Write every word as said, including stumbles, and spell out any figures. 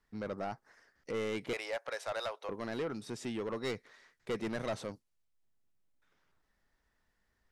en verdad eh, quería expresar el autor con el libro. Entonces sí, yo creo que, que tienes razón.